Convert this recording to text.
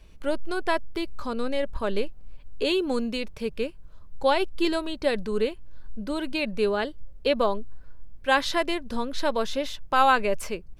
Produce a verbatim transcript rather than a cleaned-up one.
প্রত্নতাত্ত্বিক খননের ফলে এই মন্দির থেকে কয়েক কিলোমিটার দূরে দুর্গের দেওয়াল এবং প্রাসাদের ধ্বংসাবশেষ পাওয়া গেছে।